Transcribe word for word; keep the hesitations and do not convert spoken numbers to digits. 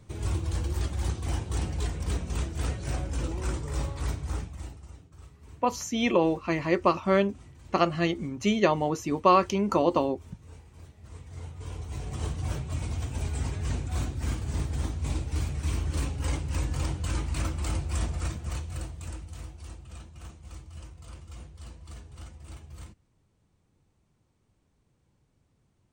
北絲路係喺八鄉，但係唔知有冇小巴經嗰度